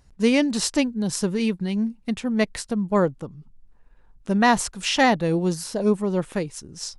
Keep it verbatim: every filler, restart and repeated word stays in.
The indistinctness of evening intermixed and blurred them. The mask of shadow was over their faces.